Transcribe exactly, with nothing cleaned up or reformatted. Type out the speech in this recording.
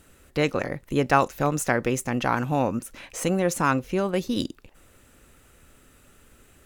Diggler, the adult film star based on John Holmes, sing their song Feel the Heat.